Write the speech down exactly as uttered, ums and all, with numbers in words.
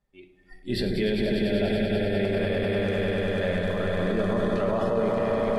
Y se entiende que la gente de trabajo y